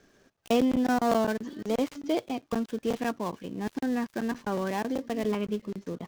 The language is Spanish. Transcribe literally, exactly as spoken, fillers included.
El nordeste, con su tierra pobre, no son una zona favorable para la agricultura.